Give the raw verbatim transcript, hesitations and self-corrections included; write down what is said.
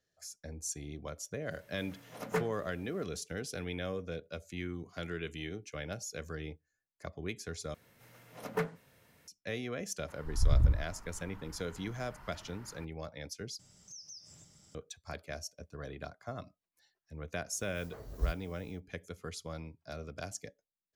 and see what's there. And for our newer listeners, and we know that a few hundred of you join us every couple weeks or so, A U A stuff every so often, ask us anything. So if you have questions and you want answers, go to podcast at the ready dot com. And with that said, Rodney, why don't you pick the first one out of the basket?